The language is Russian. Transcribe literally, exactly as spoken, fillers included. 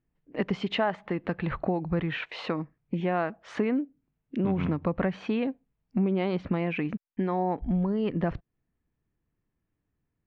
Это сейчас ты так легко говоришь: все, я сын, нужно, угу. попроси, у меня есть моя жизнь. Но мы до